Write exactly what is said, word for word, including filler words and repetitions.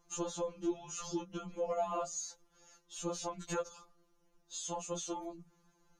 soixante-douze route de Morlas, soixante-quatre, cent soixante,